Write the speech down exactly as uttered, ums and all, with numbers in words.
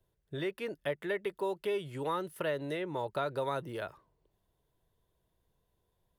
लेकिन एटलेटिको के युआन फ़्रैन ने मौका गँवा दिया.